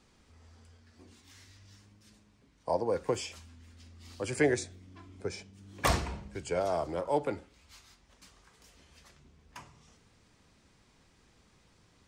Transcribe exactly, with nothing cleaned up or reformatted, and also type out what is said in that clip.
All the way, push. Watch your fingers. Push. Good job. Now open.